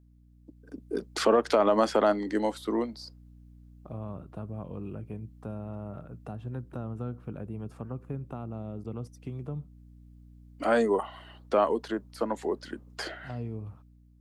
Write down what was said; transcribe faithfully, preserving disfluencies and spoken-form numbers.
اتفرجت على مثلا جيم اوف ثرونز. اه طب هقول لك انت انت عشان انت مزاجك في القديم، اتفرجت انت على ذا لاست كينجدم؟ ايوه، بتاع اوتريد، سون اوف اوتريد. ايوه.